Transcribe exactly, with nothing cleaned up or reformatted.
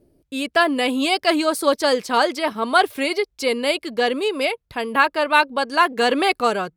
ई तँ नहिएँ कहियो सोचल छल जे हमर फ्रिज चेन्नईक गर्मीमे ठंढा करबाक बदला गर्मे करत।